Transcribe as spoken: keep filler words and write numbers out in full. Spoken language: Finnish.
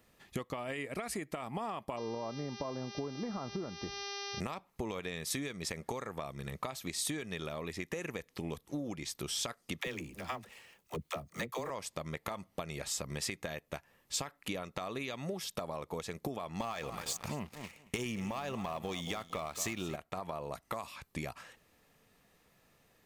joka ei rasita maapalloa niin paljon kuin lihansyönti. Nappuloiden syömisen korvaaminen kasvissyönnillä olisi tervetullut uudistus sakkipeliin. Mutta me korostamme kampanjassamme sitä, että sakki antaa liian mustavalkoisen kuvan maailmasta. Ei maailmaa voi jakaa sillä tavalla kahtia.